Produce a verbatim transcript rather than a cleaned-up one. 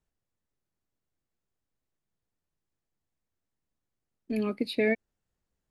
No, qué chévere.